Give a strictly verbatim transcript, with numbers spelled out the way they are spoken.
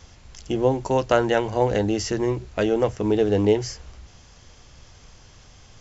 Evon Kow Tang Liang Hong and Lee Seng are you not familiar with the names